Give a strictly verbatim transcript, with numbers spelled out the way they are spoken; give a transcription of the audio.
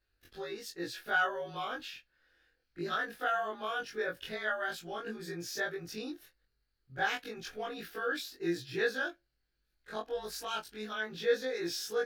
place is Pharoah Monch. Behind Pharoah Monch, we have K R S One, who's in seventeenth. Back in twenty-first is Jizza. Couple of slots behind Jizza is Slick